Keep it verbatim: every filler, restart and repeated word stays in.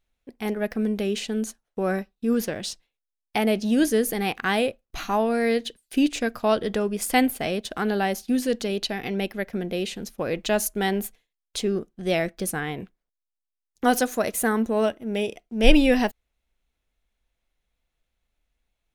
and recommendations for users. And it uses an A I-powered feature called Adobe Sensei to analyze user data and make recommendations for adjustments to their design. Also, for example, may, maybe you have